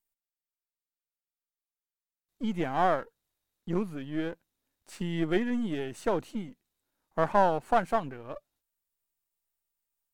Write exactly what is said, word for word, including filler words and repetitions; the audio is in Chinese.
一点二，有子曰：其为人也孝悌，而好犯上者。